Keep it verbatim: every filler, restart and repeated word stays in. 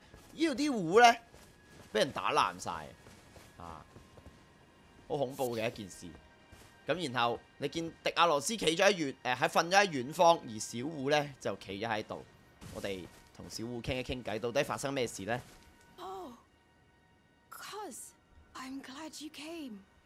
呢度啲壺咧，俾人打爛晒啊！好恐怖嘅一件事。咁然後你見迪亞羅斯企咗喺遠誒喺瞓咗喺遠方，而小胡咧就企咗喺度。我哋同小胡傾一傾偈，到底發生咩事咧？Oh, cuz I'm glad you came.